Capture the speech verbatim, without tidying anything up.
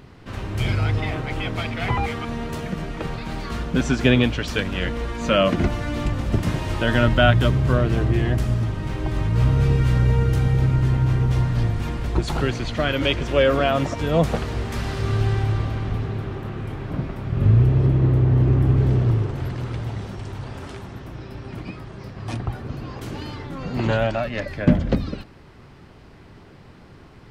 Dude, I can't, I can't find traction. This is getting interesting here. So they're gonna back up further here. Because Chris is trying to make his way around still. No, not yet, Kat.